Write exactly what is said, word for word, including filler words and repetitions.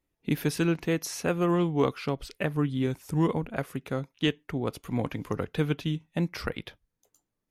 He facilitates several workshops every year throughout Africa geared towards promoting productivity and trade.